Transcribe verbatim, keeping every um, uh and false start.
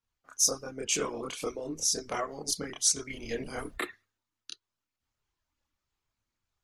So they're matured for months in barrels made of Slovenian oak.